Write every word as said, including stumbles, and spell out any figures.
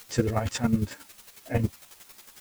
to the right hand and